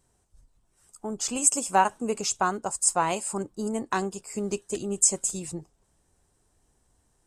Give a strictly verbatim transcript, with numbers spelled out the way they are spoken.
Und schließlich warten wir gespannt auf zwei von Ihnen angekündigte Initiativen.